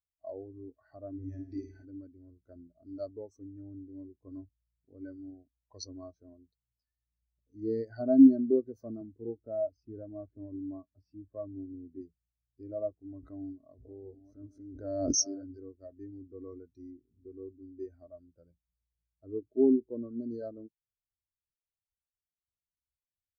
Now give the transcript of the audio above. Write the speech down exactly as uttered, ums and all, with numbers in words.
awolu haramiyandi hadamadiŋol kanda anda bo fo ñewondiŋol kono wolemu kosomafeŋol ye haramiyan do ke fanan pour ka siramafeŋol ma sifa mumi be ilala kuma kan ako fenfen ka sirandiro ka be mu dololati dolo dum be haram tare abe kol kono men yalon